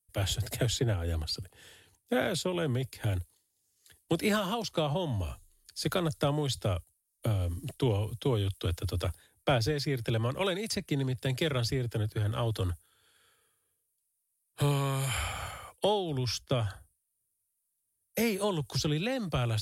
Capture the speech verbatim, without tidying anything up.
päässyt, käy sinä ajamassa. Tää se ole mikään. Mutta ihan hauskaa hommaa. Se kannattaa muistaa äh, tuo, tuo juttu, että tota, pääsee siirtelemään. Olen itsekin nimittäin kerran siirtänyt yhden auton äh, Oulusta. Ei ollut, kun se oli Lempäälästä